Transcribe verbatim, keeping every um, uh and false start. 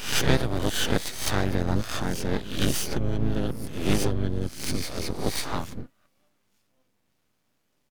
Später war Lippstadt Teil der Landkreise Liestemünde, Wesermünde bzw. Cuxhaven.